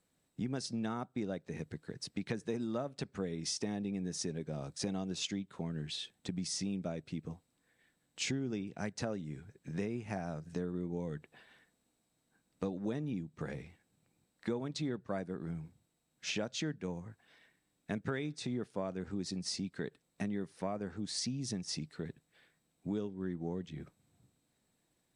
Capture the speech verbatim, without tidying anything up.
You must not be like the hypocrites, because they love to pray standing in the synagogues and on the street corners to be seen by people. Truly, I tell you, they have their reward. But when you pray, go into your private room, shut your door, and pray to your Father who is in secret, and your Father who sees in secret will reward you.